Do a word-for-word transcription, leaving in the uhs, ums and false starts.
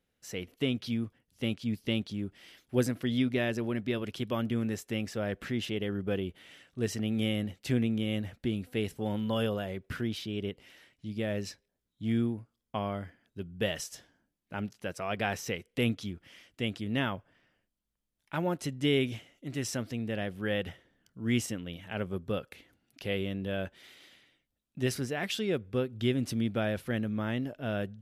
say thank you, thank you, thank you. If it wasn't for you guys, I wouldn't be able to keep on doing this thing, so I appreciate everybody listening in, tuning in, being faithful and loyal. I appreciate it. You guys, you are the best. I'm, that's all I got to say. Thank you. Thank you. Now, I want to dig into something that I've read recently out of a book, okay? And uh, this was actually a book given to me by a friend of mine, uh,